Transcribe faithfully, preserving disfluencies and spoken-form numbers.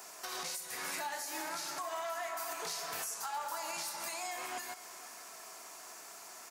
It's because you're a boy. It's always been